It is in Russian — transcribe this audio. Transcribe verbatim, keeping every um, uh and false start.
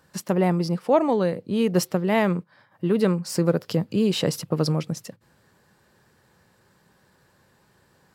составляем из них формулы и доставляем людям сыворотки и счастье по возможности.